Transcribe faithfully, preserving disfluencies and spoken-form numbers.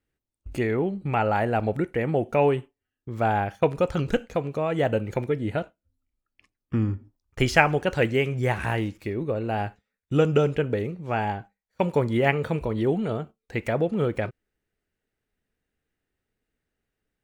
Kiểu mà lại là một đứa trẻ mồ côi và không có thân thích, không có gia đình, không có gì hết. Ừ. Thì sau một cái thời gian dài kiểu gọi là lên đên trên biển và không còn gì ăn, không còn gì uống nữa, thì cả bốn người cảm